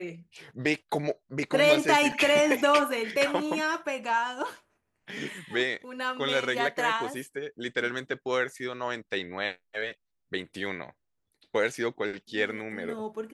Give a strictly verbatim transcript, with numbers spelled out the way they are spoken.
Ve cómo, ve cómo vas a treinta decir y tres que, dos, él cómo- tenía pegado ve, una con la media regla que me atrás. pusiste, literalmente puede haber sido noventa y nueve veintiuno. Puede haber sido cualquier No, número. no, porque